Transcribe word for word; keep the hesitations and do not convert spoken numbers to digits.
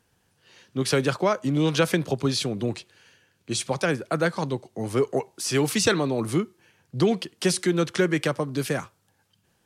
Donc ça veut dire quoi ? Ils nous ont déjà fait une proposition. Donc les supporters ils disent ah d'accord, donc on veut, on, c'est officiel maintenant, on le veut. Donc qu'est-ce que notre club est capable de faire ?